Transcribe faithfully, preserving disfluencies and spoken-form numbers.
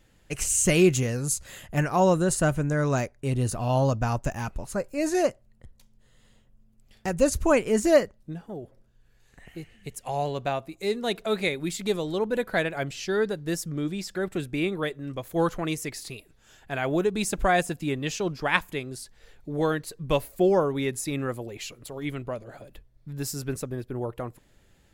sages and all of this stuff, and they're like, it is all about the apples. Like, is it? At this point, is it? No. It, it's all about the... And like, okay, we should give a little bit of credit. I'm sure that this movie script was being written before twenty sixteen. And I wouldn't be surprised if the initial draftings weren't before we had seen Revelations or even Brotherhood. This has been something that's been worked on.